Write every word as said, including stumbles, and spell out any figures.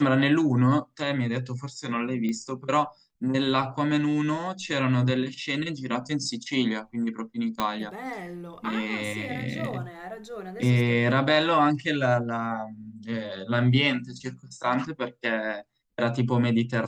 sembra nell'uno, te mi hai detto forse non l'hai visto, però nell'Aquaman uno c'erano delle scene girate in Sicilia, quindi proprio in Che Italia. bello! Ah, sì, hai E, ragione, hai ragione. Adesso sto e era bello guardando. anche la- la- eh, l'ambiente circostante perché era tipo Mediterraneo